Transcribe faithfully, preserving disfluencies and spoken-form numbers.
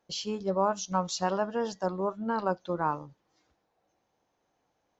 Eixí llavors noms cèlebres de l'urna electoral.